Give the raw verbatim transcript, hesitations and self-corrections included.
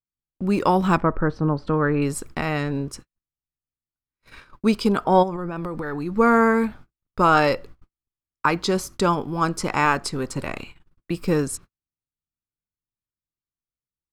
we all have our personal stories, and we can all remember where we were, but I just don't want to add to it today because